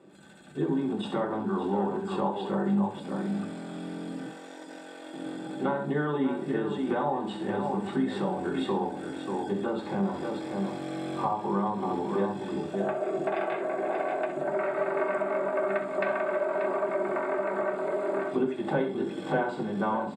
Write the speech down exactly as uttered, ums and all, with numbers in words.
It will even start under a load, it's self-starting, self-starting. Not nearly as balanced as the three-cylinder, so so it does kind of does kind of hop around a little bit, a little bit. But if you tighten it, if you fasten it down.